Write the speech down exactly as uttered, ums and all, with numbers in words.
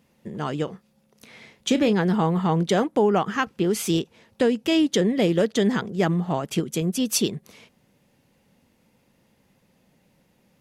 內容。儲備銀行行長布洛克表示，對基準利率進行任何調整之前，